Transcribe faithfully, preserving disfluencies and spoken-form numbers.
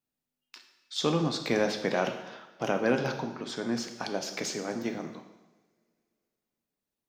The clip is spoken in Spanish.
Solo nos queda esperar para ver las conclusiones a las que se van llegando.